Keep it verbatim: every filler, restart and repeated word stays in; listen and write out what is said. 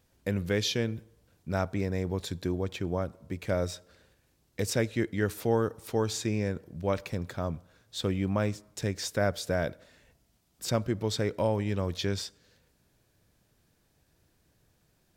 envision not being able to do what you want, because it's like you're, you're for, foreseeing what can come. So you might take steps that some people say, oh, you know, just